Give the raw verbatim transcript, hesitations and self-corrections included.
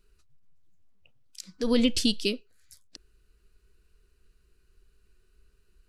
तो बोली ठीक है।